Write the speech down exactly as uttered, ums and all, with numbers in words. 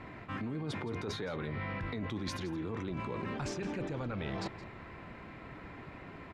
Nuevas puertas se abren en tu distribuidor Lincoln. Acércate a Banamex.